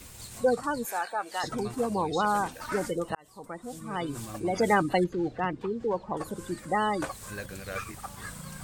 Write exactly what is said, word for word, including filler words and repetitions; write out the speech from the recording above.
โดยภาคอุตสาหกรรมการท่องเที่ยวมองว่ายังเป็นโอกาสของประเทศไทยและจะนำไปสู่การฟื้นตัวของเศรษฐกิจได้